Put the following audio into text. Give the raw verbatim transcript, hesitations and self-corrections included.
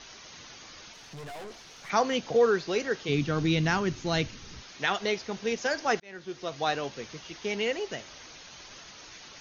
You know, how many quarters later, Cage, are we? And now it's like, now it makes complete sense why Vandersloot's left wide open, because she can't hit anything.